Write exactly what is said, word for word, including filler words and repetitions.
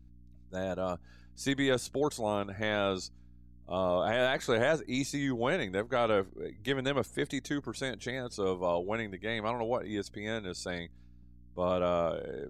that uh, C B S Sportsline has uh, actually has E C U winning. They've got a giving them a fifty-two percent chance of uh, winning the game. I don't know what E S P N is saying, but uh,